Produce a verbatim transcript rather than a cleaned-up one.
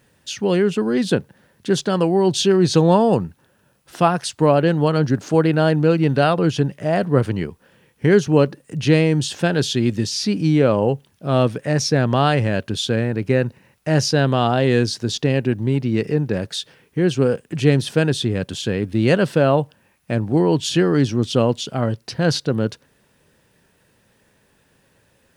Well, here's a reason. Just on the World Series alone, Fox brought in one hundred forty-nine million dollars in ad revenue. Here's what James Fennessy, the C E O of S M I, had to say. And again, S M I is the Standard Media Index. Here's what James Fennessy had to say. The N F L and World Series results are a testament